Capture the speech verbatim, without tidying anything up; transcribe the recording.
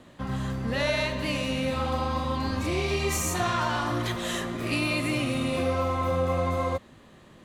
Let the only sound be the